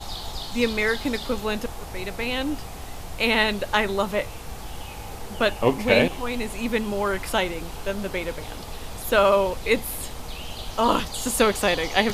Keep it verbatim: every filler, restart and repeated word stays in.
the American equivalent of the Beta Band, and I love it. But okay. Waycoin is even more exciting than the Beta Band. So it's, oh, it's just so exciting. I have